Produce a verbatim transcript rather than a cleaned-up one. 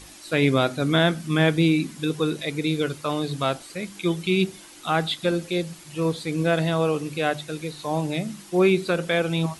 सही बात है। मैं मैं भी बिल्कुल एग्री करता हूँ इस बात से, क्योंकि आजकल के जो सिंगर हैं और उनके आजकल के सॉन्ग हैं, कोई सर पैर नहीं